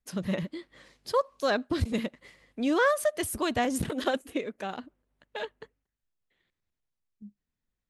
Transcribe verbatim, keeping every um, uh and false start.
とね、ちょっとやっぱりね、ニュアンスってすごい大事だなっていうか、